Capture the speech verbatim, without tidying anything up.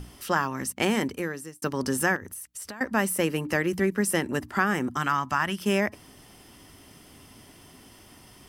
flowers, and irresistible desserts. Start by saving thirty-three percent with Prime on all body care.